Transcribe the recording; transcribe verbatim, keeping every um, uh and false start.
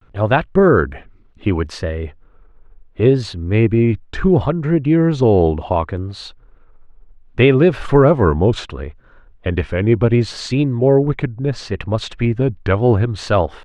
"Now that bird," he would say, "is maybe two hundred years old, Hawkins. They live forever, mostly, and if anybody's seen more wickedness, it must be the devil himself."